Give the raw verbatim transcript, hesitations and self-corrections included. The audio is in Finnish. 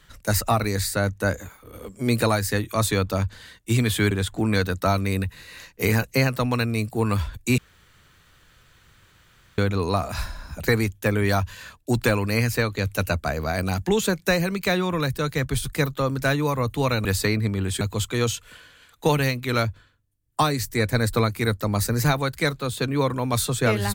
tässä arjessa, että minkälaisia asioita ihmisyydessä kunnioitetaan, niin eihän, eihän tommonen niin kuin joidella revittely ja utelu, niin eihän se oikein tätä päivää enää. Plus, että eihän mikään juorulehti oikein pysty kertoa mitään juoroa tuoreudessa ja inhimillisyydessä, koska jos kohdehenkilö aistii, että hänestä ollaan kirjoittamassa, niin sähän voit kertoa sen juoron omassa sosiaalisessa